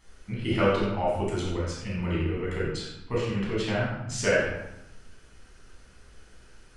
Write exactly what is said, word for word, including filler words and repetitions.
He held him off with his wet and muddy overcoat, pushed him into a chair, and said,